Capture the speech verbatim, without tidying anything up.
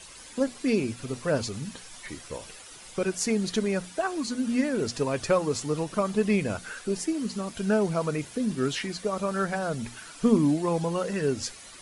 "Let be for the present," she thought. "But it seems to me a thousand years till I tell this little contadina, who seems not to know how many fingers she's got on her hand, who Romola is.